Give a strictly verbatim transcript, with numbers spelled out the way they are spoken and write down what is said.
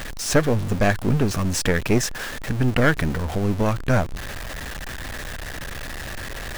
Several of the back windows on the staircase had been darkened or wholly blocked up.